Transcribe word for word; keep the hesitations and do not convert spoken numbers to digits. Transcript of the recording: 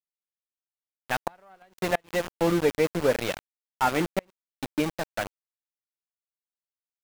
Nafarroa lantzen ari den foru dekretu berria, abeltzain txikientzat